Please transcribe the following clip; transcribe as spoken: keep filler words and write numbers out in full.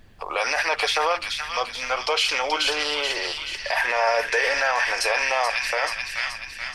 لان احنا كشباب ما بنرضاش نقول ايه، احنا اتضايقنا واحنا زعلنا، فاهم؟